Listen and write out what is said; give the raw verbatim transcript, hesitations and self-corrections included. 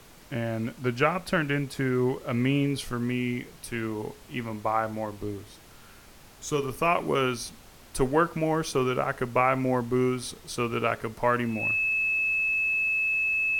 And the job turned into a means for me to even buy more booze. So the thought was to work more so that I could buy more booze so that I could party more.